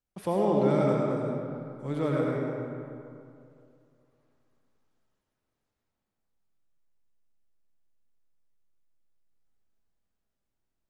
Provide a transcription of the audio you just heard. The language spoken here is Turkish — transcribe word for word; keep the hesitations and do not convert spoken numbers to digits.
falan oldu yani. O yüzden yani.